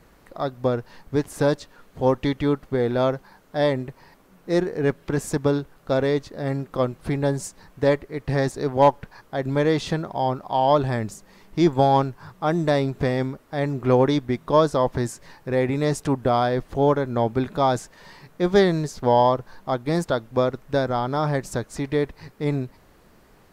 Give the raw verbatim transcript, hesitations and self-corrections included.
Akbar with such fortitude, valor, and irrepressible courage and confidence that it has evoked admiration on all hands. He won undying fame and glory because of his readiness to die for a noble cause. Even in his war against Akbar, the Rana had succeeded in